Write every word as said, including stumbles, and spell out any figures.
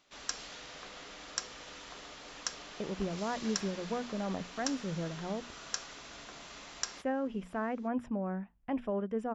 It will be a lot easier to work when all my friends are here to help. So he sighed once more and folded his arms.